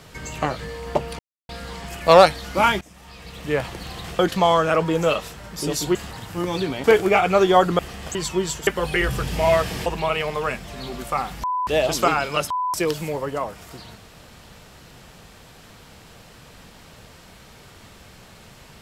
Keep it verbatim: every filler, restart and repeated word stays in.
All right. All right. Thanks. Yeah. So tomorrow, and that'll be enough. So we, we, what are we gonna do, man? We got another yard to mow. We just, we just skip our beer for tomorrow, all the money on the rent, and we'll be fine. Yeah, just fine, unless steals more of our yard.